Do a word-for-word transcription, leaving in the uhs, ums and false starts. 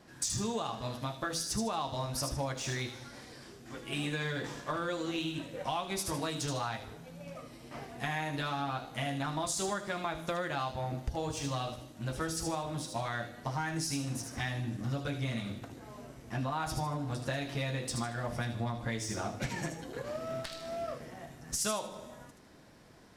two albums, my first two albums of poetry, either early August or late July. And uh, and I'm also working on my third album, Poetry Love. And the first two albums are Behind the Scenes and The Beginning. And the last one was dedicated to my girlfriend, who I'm crazy about. So,